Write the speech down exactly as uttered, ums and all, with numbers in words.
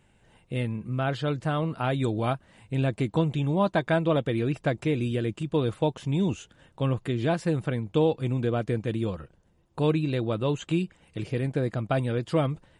en Marshalltown, Iowa, en la que continuó atacando a la periodista Kelly y al equipo de Fox News, con los que ya se enfrentó en un debate anterior. Corey Lewandowski, el gerente de campaña de Trump,